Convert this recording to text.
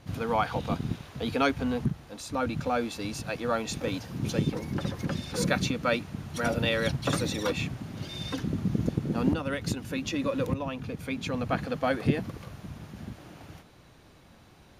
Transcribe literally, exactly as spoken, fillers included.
for the right hopper. And you can open and slowly close these at your own speed, so you can scatter your bait around an area just as you wish. Now another excellent feature, you've got a little line clip feature on the back of the boat here.